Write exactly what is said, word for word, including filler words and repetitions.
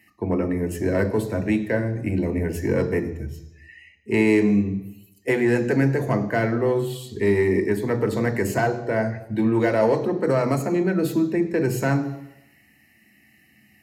como la Universidad de Costa Rica y la Universidad Veritas. Eh, evidentemente Juan Carlos eh, es una persona que salta de un lugar a otro, pero además a mí me resulta interesante